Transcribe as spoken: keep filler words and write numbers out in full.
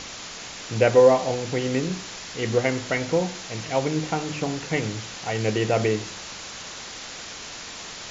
Deborah Ong Hui Min, Abraham Frankel, and Alvin Tan Cheong Kheng are in the database.